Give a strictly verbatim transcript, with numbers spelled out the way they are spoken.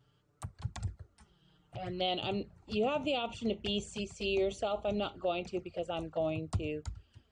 And then I'm, you have the option to B C C yourself. I'm not going to because I'm going to